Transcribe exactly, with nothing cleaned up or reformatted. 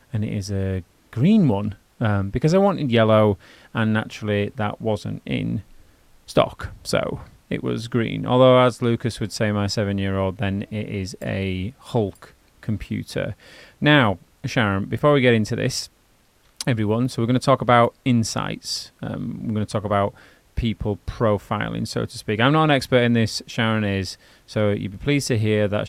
and it is a green one um, because I wanted yellow, and naturally that wasn't in stock, so it was green. Although, as Lucas would say, my seven-year-old, then it is a Hulk computer. Now, Sharon, before we get into this, everyone, so we're going to talk about insights. Um, we're going to talk about people profiling, so to speak. I'm not an expert in this, Sharon is, so you'd be pleased to hear that